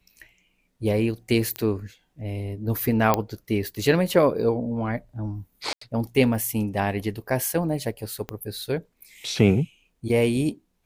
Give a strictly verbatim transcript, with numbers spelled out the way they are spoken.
E aí o texto, é, no final do texto, geralmente é um, é, um, é um tema assim da área de educação, né? Já que eu sou professor. Sim. E aí